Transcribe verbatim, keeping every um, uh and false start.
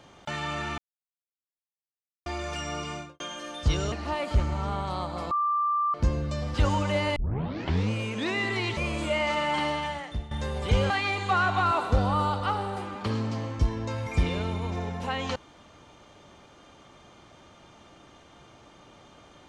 就开笑，就连绿绿的叶，就一把把火，就盼有。